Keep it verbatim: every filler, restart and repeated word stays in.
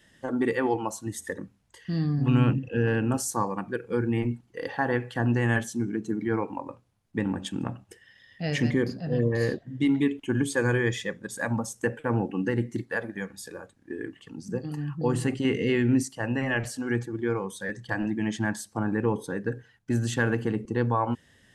biri ev olmasını isterim. Bunu Hmm. e, nasıl sağlanabilir? Örneğin e, her ev kendi enerjisini üretebiliyor olmalı benim açımdan. Evet, Çünkü evet. e, bin bir türlü senaryo yaşayabiliriz. En basit deprem olduğunda elektrikler gidiyor mesela e, ülkemizde. Hı hı. Oysa ki evimiz kendi enerjisini üretebiliyor olsaydı, kendi güneş enerjisi panelleri olsaydı biz dışarıdaki elektriğe bağımlı